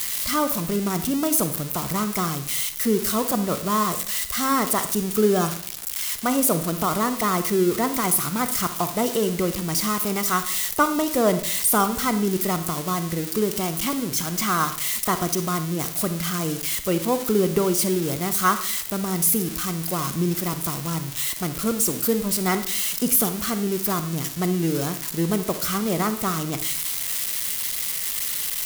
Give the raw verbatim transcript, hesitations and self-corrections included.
เท่าของปริมาณที่ไม่ส่งผลต่อร่างกายคือเขากำหนดว่าถ้าจะกินเกลือไม่ให้ส่งผลต่อร่างกายคือร่างกายสามารถขับออกได้เองโดยธรรมชาติเนี่ยนะคะต้องไม่เกิน สองพัน มิลลิกรัมต่อวันหรือเกลือแกงแค่หนึ่งช้อนชาแต่ปัจจุบันเนี่ยคนไทยบริโภคเกลือโดยเฉลี่ยนะคะประมาณ สี่พัน กว่ามิลลิกรัมต่อวันมันเพิ่มสูงขึ้นเพราะฉะนั้นอีก สองพัน มิลลิกรัมเนี่ยมันเหลือหรือมันตกค้างในร่างกายเนี่ย